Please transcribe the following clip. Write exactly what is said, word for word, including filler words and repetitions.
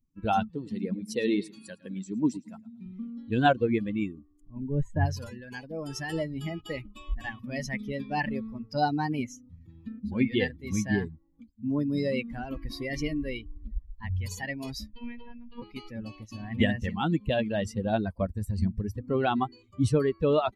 un rato, sería muy chévere escuchar también su música. Leonardo, bienvenido. Un gustazo, Leonardo González, mi gente, Aranjuez, aquí del barrio, con toda manis. Muy Soy bien, un artista muy bien. Muy, muy dedicado a lo que estoy haciendo y aquí estaremos comentando un poquito de lo que se va a venir. De antemano hay que agradecer a la Cuarta Estación por este programa y sobre todo a